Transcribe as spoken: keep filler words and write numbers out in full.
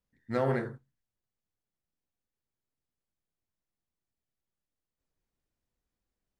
Não, né?